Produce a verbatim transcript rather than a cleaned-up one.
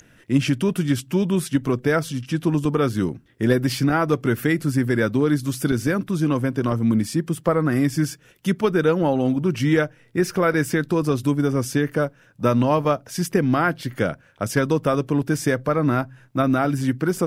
Instituto de Estudos de Protesto de Títulos do Brasil. Ele é destinado a prefeitos e vereadores dos trezentos e noventa e nove municípios paranaenses que poderão, ao longo do dia, esclarecer todas as dúvidas acerca da nova sistemática a ser adotada pelo T C E Paraná na análise de prestação